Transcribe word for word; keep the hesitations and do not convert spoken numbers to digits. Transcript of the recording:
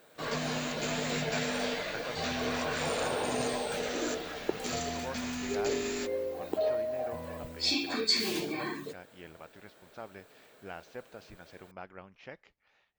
Y el vato irresponsable la acepta sin hacer un background check